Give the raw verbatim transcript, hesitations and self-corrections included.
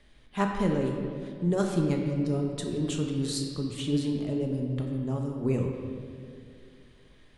Happily, nothing had been done to introduce a confusing element of another will.